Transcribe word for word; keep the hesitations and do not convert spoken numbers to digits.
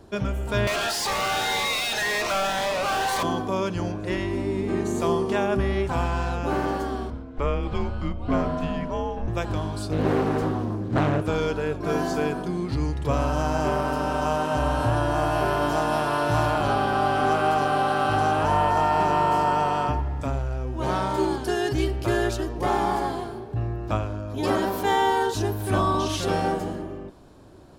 Me faire sans pognon et sans caméra. Bordeaux peut partir en vacances. La vedette c'est toujours toi. Pour te dire que je t'aime, rien à faire je flanche.